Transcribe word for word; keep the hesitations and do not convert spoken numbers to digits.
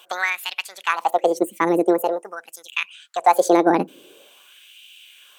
Tem uma série pra te indicar, né? Faz tempo que a gente não se fala, mas eu tenho uma série muito boa pra te indicar, que eu tô assistindo agora.